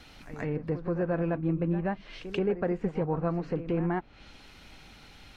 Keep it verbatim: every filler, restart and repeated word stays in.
eh, después de darle la bienvenida, ¿qué le parece si abordamos el tema